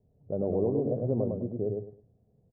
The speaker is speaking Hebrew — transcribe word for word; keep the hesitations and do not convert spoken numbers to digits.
לנוירולוגים איך זה מרגיש שיש